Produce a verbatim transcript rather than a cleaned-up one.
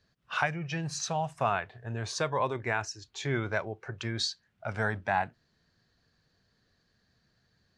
hydrogen sulfide, and there's several other gases too that will produce a very bad